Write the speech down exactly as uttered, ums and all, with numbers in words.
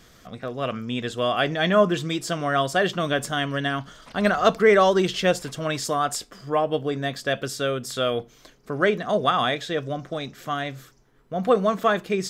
We got a lot of meat as well. I, I know there's meat somewhere else. I just don't got time right now. I'm going to upgrade all these chests to twenty slots probably next episode. So for right now... Oh, wow. I actually have one point five... one point one five K